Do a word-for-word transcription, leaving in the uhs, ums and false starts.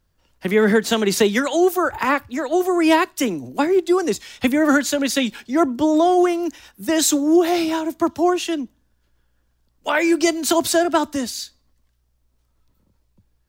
Have you ever heard somebody say, you're overact, you're overreacting? Why are you doing this? Have you ever heard somebody say, you're blowing this way out of proportion? Why are you getting so upset about this?